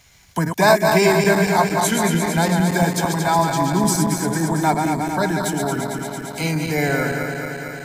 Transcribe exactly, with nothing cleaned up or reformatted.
But that gave them the opportunity, and I use that terminology loosely because they were not being predatory in their